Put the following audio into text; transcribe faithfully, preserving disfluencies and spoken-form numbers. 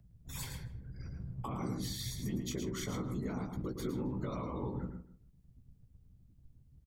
Azi, zice, nu și-a înviat bătrânul Gaur.